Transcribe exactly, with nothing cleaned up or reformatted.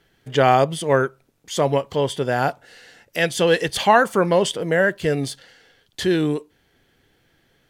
jobs or somewhat close to that. And so it's hard for most Americans to